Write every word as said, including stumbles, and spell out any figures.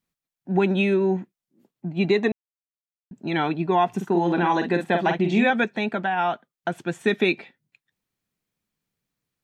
when you you did the, you know, you go off to school and all that good stuff, like, did you ever think about a specific